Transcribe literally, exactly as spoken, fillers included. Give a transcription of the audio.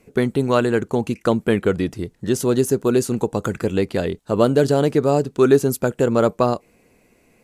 Painting वाले लड़कों की कंप्लेंट कर दी थी, जिस वजह से पुलिस उनको पकड़ कर लेके आई। अब अंदर जाने के बाद पुलिस इंस्पेक्टर मरप्पा